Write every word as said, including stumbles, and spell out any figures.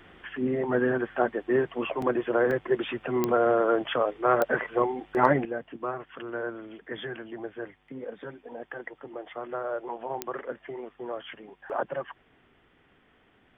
في مدينة الاستعدادات وشنو الإجراءات اللي باش يتم إن شاء الله أخذهم بعين الاعتبار في الأجال اللي مازال في أجل انعقاد القمة إن شاء الله نوفمبر ألفين واثنين وعشرين. الأطراف